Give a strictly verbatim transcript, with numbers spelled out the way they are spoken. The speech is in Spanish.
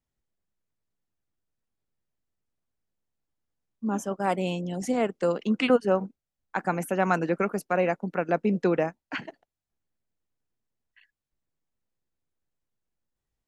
Más hogareño, ¿cierto? Incluso, acá me está llamando, yo creo que es para ir a comprar la pintura.